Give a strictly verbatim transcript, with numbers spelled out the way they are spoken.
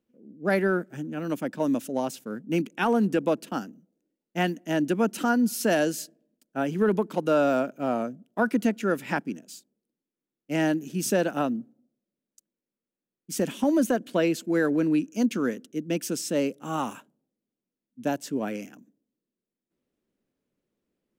writer, I don't know if I call him a philosopher, named Alain de Botton. And, and de Botton says, uh, he wrote a book called The uh, Architecture of Happiness. And he said, um, he said, home is that place where when we enter it, it makes us say, ah, that's who I am.